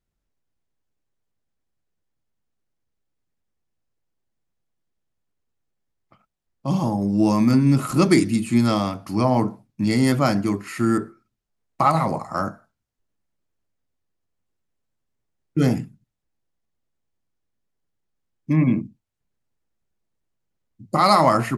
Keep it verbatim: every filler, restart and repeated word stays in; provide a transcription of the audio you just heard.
哦，我们河北地区呢，主要年夜饭就吃八大碗儿。对，嗯，八大碗儿是